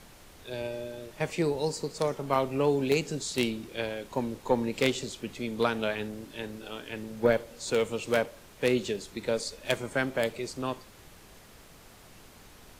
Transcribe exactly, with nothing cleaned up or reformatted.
Uh, have you also thought about low latency uh, com communications between Blender and and uh, and web servers, web pages? Because FFmpeg is not